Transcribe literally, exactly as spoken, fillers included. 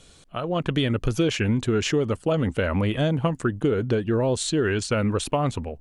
I want to be in a position to assure the Fleming family and Humphrey Good that you're all serious and responsible.